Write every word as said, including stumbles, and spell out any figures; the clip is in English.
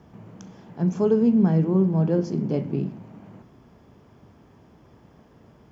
I'm following my role models in that way.